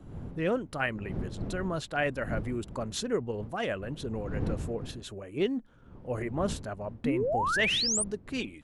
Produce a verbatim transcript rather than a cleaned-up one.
The untimely visitor must either have used considerable violence in order to force his way in, or he must have obtained possession of the keys.